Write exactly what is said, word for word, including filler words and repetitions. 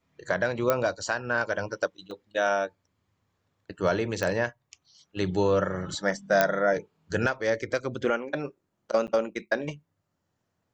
Kadang juga nggak ke sana, kadang tetap di Jogja. Kecuali misalnya libur semester genap ya. Kita kebetulan kan tahun-tahun kita nih